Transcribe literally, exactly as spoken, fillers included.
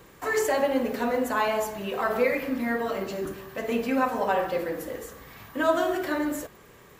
Number seven in the Cummins I S B are very comparable engines, but they do have a lot of differences. And although the Cummins